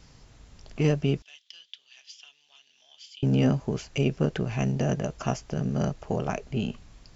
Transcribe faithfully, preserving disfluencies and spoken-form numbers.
It'll be better to have someone more senior who's able to handle the customer politely